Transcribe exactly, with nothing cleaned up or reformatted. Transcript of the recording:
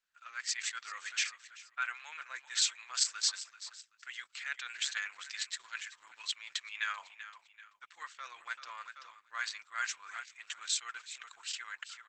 Alexei Fyodorovich, at a moment like this you must listen, for you can't understand what these two hundred rubles mean to me now. The poor fellow went on, rising gradually into a sort of incoherent,